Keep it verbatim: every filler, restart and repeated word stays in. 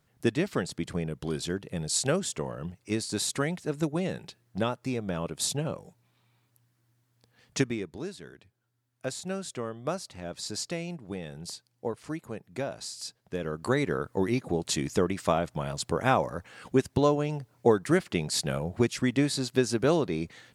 The difference between a blizzard and a snowstorm is the strength of the wind, not the amount of snow. To be a blizzard, a snowstorm must have sustained winds or frequent gusts that are greater or equal to thirty-five miles per hour, with blowing or drifting snow which reduces visibility